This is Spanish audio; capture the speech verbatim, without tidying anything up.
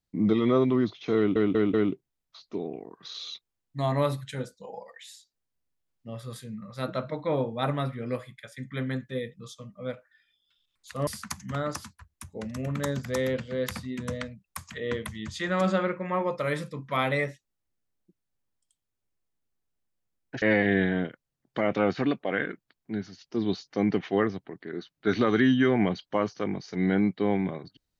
De la nada no voy a escuchar el, el, el, el Stores. No, no vas a escuchar Stores. No, eso sí, no. O sea, tampoco armas biológicas, simplemente lo son. A ver, son más comunes de Resident Evil. Sí, no vas a ver cómo algo atraviesa tu pared. Eh, para atravesar la pared necesitas bastante fuerza porque es, es ladrillo, más pasta, más cemento, más